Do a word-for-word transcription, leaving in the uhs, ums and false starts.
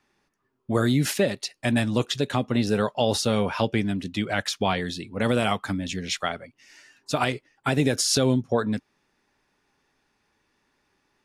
where you fit, and then look to the companies that are also helping them to do X, Y, or Z, whatever that outcome is you're describing. So I, I think that's so important.